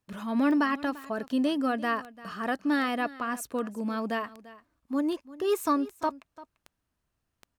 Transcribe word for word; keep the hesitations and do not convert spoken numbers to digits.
भ्रमणबाट फर्किँदै गर्दा भारतमा आएर पासपोर्ट गुमाउँदा म निकै सन्तप्त